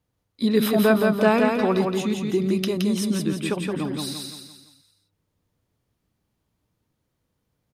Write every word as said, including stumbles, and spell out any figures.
Il est fondamental pour l'étude des mécanismes de turbulence.